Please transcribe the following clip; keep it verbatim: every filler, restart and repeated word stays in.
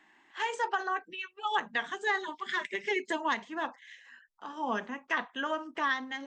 ให้สับปะรดนี่หมดนะเข้าใจแล้วปะคะก็คือจังหวะที่แบบโอ้โหถ้ากัดร่วมกันนะ